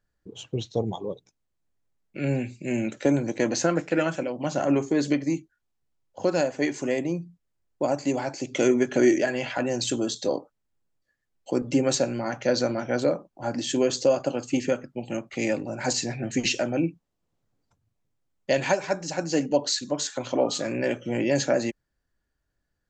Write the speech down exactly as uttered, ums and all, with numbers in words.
سوبر ستار مع الوقت. امم امم بتكلم في كده، بس انا بتكلم مثلا لو مثلا قالوا فيرست بيك دي خدها يا فريق فلاني، وهات لي وهات لي كارير كارير يعني حاليا سوبر ستار، خد دي مثلا مع كذا مع كذا، وهات لي سوبر ستار. اعتقد في فئه كانت ممكن اوكي يلا انا حاسس ان احنا مفيش امل. يعني حد حد حد زي البوكس البوكس كان خلاص يعني يانس كان عايز